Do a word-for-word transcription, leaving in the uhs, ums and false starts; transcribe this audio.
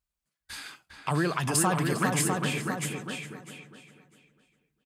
I real I decided to get rich.